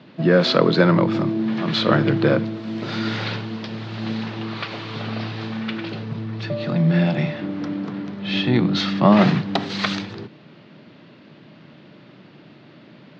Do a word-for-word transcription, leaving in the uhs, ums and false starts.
Yes, I was intimate with them. I'm sorry, they're dead. Particularly Maddie. She was fun.